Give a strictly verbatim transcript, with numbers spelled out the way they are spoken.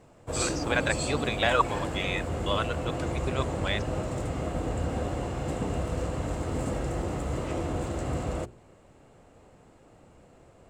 súper súper atractivo, porque claro, como que todos los, los capítulos, como es